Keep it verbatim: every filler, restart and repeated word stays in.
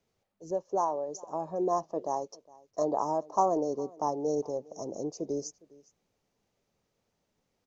The flowers are hermaphrodite and are pollinated by native and introduced